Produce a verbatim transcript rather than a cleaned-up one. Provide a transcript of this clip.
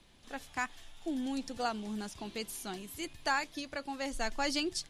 para ficar com muito glamour nas competições. E tá aqui para conversar com a gente